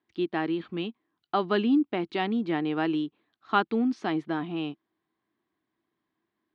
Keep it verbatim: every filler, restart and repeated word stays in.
کی تاریخ میں اولین پہچانی جانے والی خاتون سائنسداں ہیں۔